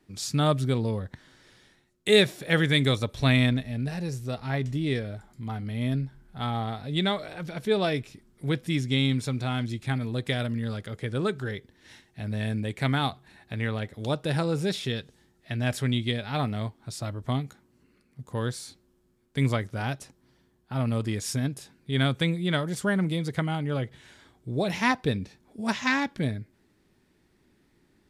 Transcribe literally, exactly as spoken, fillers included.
snubs galore. If everything goes to plan, and that is the idea, my man. Uh, you know, I, I feel like with these games, sometimes you kind of look at them and you're like, okay, they look great. And then they come out and you're like, what the hell is this shit? And that's when you get, I don't know, a Cyberpunk, of course, things like that. I don't know, the Ascent, you know, thing, you know, just random games that come out and you're like, what happened? What happened?